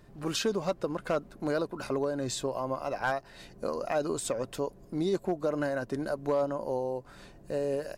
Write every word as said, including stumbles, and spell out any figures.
bulshadu hadda markaad magaalada ku dhaxlugaynayso ama aad aad u socoto miyay ku garanayaan inaad in abwaano oo